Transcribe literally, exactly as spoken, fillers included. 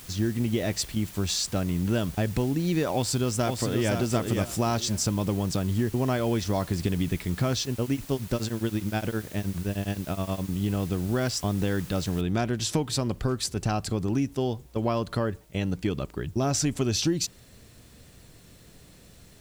you're going to get X P for stunning them. I believe it also does that also for, does yeah, that it does that for, for yeah, the flash yeah. and some other ones on here. The one I always rock is going to be the concussion. The lethal doesn't really matter. And then, um, you know, the rest on there doesn't really matter. Just focus on the perks, the tactical, the lethal, the wild card, and the field upgrade. Lastly, for the streaks,